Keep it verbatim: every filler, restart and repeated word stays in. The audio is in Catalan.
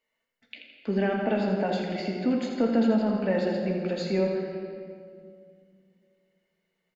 Podran presentar sol·licituds totes les empreses d'impressió